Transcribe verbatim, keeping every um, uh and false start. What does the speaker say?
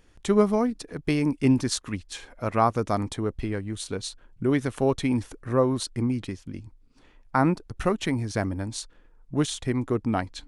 To avoid being indiscreet rather than to appear useless, Louis the fourteenth rose immediately, and, approaching his Eminence, wished him good night.